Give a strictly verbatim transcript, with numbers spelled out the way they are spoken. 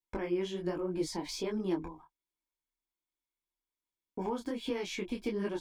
Проезжей дороги совсем не было. В воздухе ощутительно